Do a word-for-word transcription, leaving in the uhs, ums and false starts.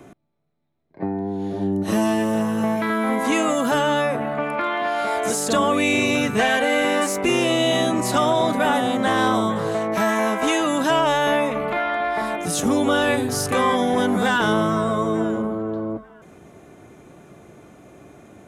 Have you heard the story that is being told right now? Have you heard there's rumors going round?